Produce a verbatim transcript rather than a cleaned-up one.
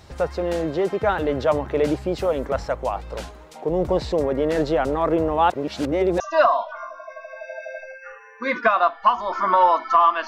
Stazione energetica leggiamo che l'edificio è in classe A quattro, con un consumo di energia non rinnovabile. Still, we've got a puzzle for old Thomas.